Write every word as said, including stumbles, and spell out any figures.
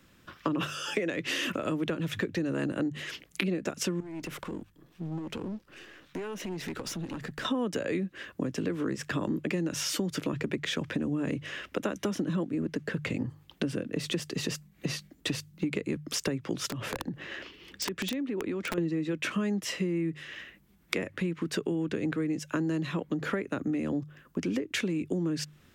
And, you know, uh, we don't have to cook dinner then. And, you know, that's a really difficult model. The other thing is if you've got something like Ocado, where deliveries come, again, that's sort of like a big shop in a way, but that doesn't help you with the cooking, does it? It's just, it's just, it's just, you get your staple stuff in. So presumably what you're trying to do is you're trying to get people to order ingredients and then help them create that meal with literally almost